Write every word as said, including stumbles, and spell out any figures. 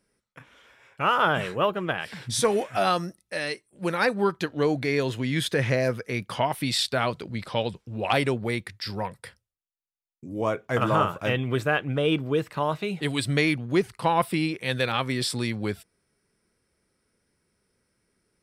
Hi, welcome back. So um, uh, when I worked at Rogue Ales, we used to have a coffee stout that we called Wide Awake Drunk. What I uh-huh. love. I, and was that made with coffee? It was made with coffee, and then obviously with